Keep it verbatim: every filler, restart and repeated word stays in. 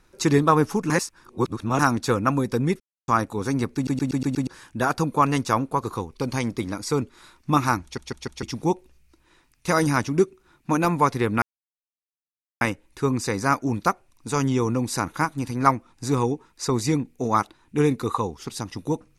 Chưa đến ba mươi phút, mặt hàng chở năm mươi tấn mít xoài của doanh nghiệp tư nhân đã thông quan nhanh chóng qua cửa khẩu Tân Thanh, tỉnh Lạng Sơn, mang hàng cho, cho, cho, cho Trung Quốc. Theo anh Hà Trung Đức, mọi năm vào thời điểm này, này thường xảy ra ùn tắc do nhiều nông sản khác như thanh long, dưa hấu, sầu riêng ồ ạt đưa lên cửa khẩu xuất sang Trung Quốc.